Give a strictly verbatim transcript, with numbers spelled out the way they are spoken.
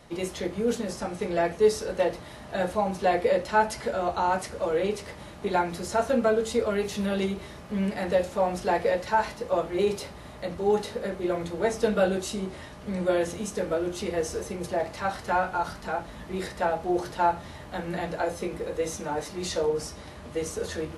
Distribution is something like this, that uh, forms like uh, Tatk or Atk or Retk belong to southern Baluchi originally, mm, and that forms like a Taht or Ret and Bod uh, belong to western Baluchi, mm, whereas eastern Baluchi has uh, things like Tahta, Akhta, Rikhta, Bokhta, um, and I think this nicely shows this tribute.